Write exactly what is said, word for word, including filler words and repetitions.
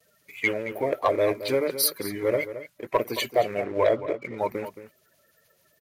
chiunque a leggere, scrivere e partecipare nel web in modo